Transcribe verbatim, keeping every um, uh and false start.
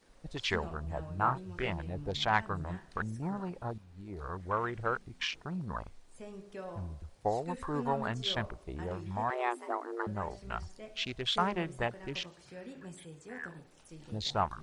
The children had not been at the sacrament for nearly a year worried her extremely, and with the full approval and sympathy of Maria Ivanovna, she decided that this in the summer